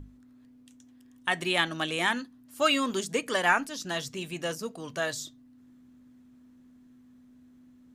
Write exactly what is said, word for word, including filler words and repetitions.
Adriano Malean foi um dos declarantes nas dívidas ocultas.